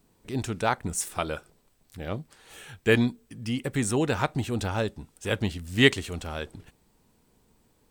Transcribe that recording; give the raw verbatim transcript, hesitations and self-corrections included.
Into Darkness falle. Ja? Denn die Episode hat mich unterhalten. Sie hat mich wirklich unterhalten.